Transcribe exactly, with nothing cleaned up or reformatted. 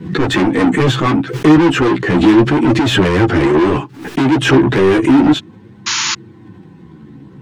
der til en M S-ramt eventuelt kan hjælpe i de svære perioder. Ikke to dage ens.